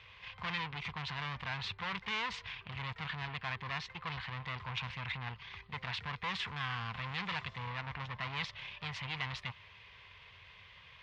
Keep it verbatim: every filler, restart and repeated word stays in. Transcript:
con el viceconsejero de Transportes, el director general de Carreteras y con el gerente del Consorcio Regional de Transportes. Una reunión de la que te damos los detalles enseguida en este